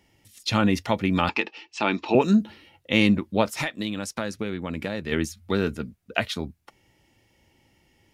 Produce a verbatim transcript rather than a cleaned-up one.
the Chinese property market so important and what's happening. And I suppose where we want to go there is whether the actual